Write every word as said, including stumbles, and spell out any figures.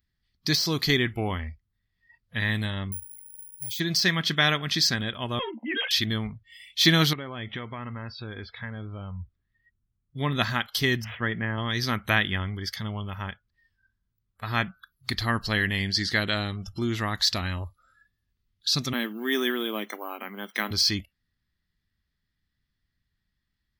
dislocated boy. And um, she didn't say much about it when she sent it, although she knew she knows what I like. Joe Bonamassa is kind of um, one of the hot kids right now. He's not that young, but he's kind of one of the hot, the hot guitar player names. He's got um, the blues rock style, something I really, really like a lot. I mean, I've gone to see